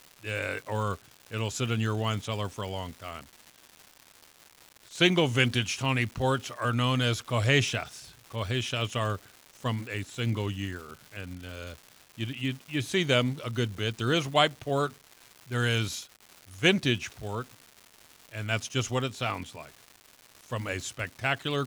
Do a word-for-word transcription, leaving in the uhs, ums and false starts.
uh, or it'll sit in your wine cellar for a long time. Single vintage Tawny ports are known as Cojachas. Cojachas are from a single year, and uh, you, you you see them a good bit. There is white port, there is vintage port, and that's just what it sounds like. From a spectacular